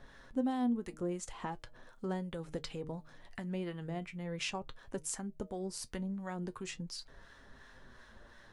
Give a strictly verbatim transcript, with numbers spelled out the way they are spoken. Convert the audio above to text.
The man with the glazed hat leaned over the table and made an imaginary shot that sent the ball spinning round the cushions.